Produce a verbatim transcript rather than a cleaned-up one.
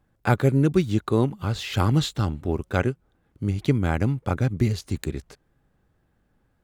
اگر نہٕ بہٕ یہ کٲم از شامس تام پوٗرٕ کرٕ، مےٚ ہیٚکہ میڈم پگاہ بے عزتی کٔرتھ۔